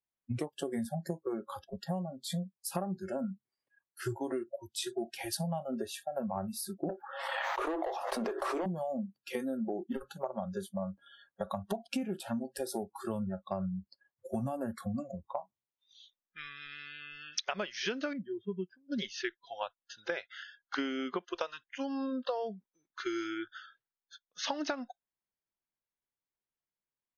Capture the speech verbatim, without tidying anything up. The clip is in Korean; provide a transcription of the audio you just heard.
공격적인 성격을 갖고 태어난 친, 사람들은 그거를 고치고 개선하는 데 시간을 많이 쓰고 그럴 것 같은데, 그러면 걔는 뭐 이렇게 말하면 안 되지만 약간 뽑기를 잘못해서 그런 약간 고난을 겪는 걸까? 음, 아마 유전적인 요소도 충분히 있을 것 같은데, 그것보다는 좀 더 그 성장